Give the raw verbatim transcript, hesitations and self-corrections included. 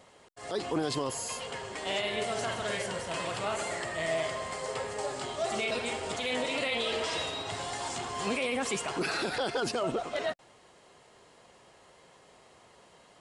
はい、お願いします。えー、優勝したソロレースの下と申します。えー、いちねんぶり、いちねんぶりぐらいに、もう一回やり直していいですか？じゃあ